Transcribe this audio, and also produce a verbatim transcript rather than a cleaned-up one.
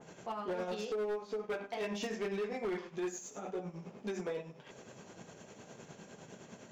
Wow, yeah, okay. so so but and she's been living with this other this man.